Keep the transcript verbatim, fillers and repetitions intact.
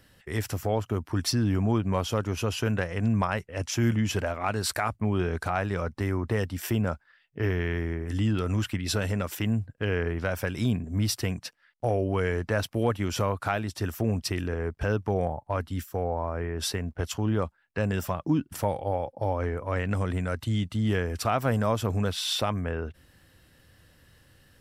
efterforsker politiet jo mod dem, og så er det jo så søndag anden maj, at søgelyset er rettet skarpt mod Kylie, og det er jo der, de finder øh, livet, og nu skal de så hen og finde øh, i hvert fald en mistænkt. Og øh, der sporer de jo så Kylies telefon til øh, Padborg, og de får øh, sendt patruljer dernede fra ud for at, og, øh, at anholde hende, og de, de øh, træffer hende også, og hun er sammen med